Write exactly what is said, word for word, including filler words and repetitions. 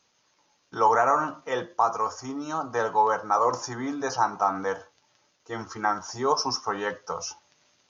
Lograron el patrocinio del gobernador civil de Santander, quien financió sus proyectos.